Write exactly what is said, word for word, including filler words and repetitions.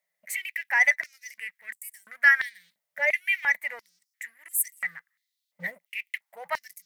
ಶೈಕ್ಷಣಿಕ ಕಾರ್ಯಕ್ರಮಗಳಿಗೆ ಕೊಡ್ತಿದ್ದ ಅನುದಾನನ ಕಡಿಮೆ ಮಾಡ್ತಿರೋದು ಚೂರು ಸರಿಯಲ್ಲ. ನಂಗೆ ಕೆಟ್ಟ ಕೋಪ ಬರ್ತಿದೆ.